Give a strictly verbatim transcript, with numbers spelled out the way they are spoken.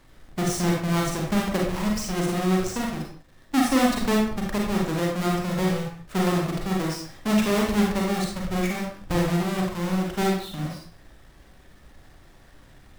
This made Master think that perhaps he was nearly excited, and started to walk the cover of the Red Mountain Lily for one of the tables, and tried to recover his composure by reading the corner directions.